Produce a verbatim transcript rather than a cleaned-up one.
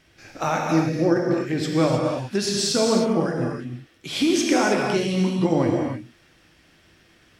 uh, important as well. This is so important. He's got a game going.